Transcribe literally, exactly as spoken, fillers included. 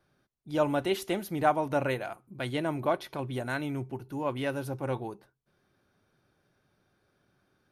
I al mateix temps mirava al darrere, veient amb goig que el vianant inoportú havia desaparegut.